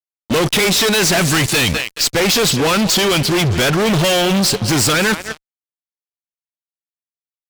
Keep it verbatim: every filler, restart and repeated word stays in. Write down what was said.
Location is everything. Spacious one, two, and three bedroom homes, designer